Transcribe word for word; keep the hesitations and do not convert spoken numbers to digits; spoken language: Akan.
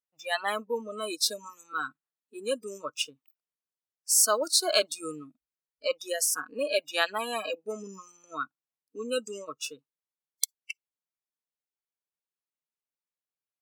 Aduanan bɔ mu na yɛkyɛ mu no ma yɛnyɛ dunwɔtwe. Sɛ wokyɛ aduonu, aduasa ne aduanan a ɛbɔ mu no mu a wonya dunwɔtwe.